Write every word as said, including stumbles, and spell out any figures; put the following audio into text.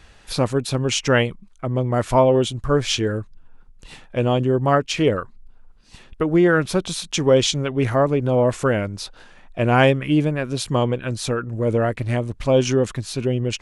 suffered some restraint among my followers in Perthshire and on your march here. But we are in such a situation that we hardly know our friends, and I am even at this moment uncertain whether I can have the pleasure of considering Mister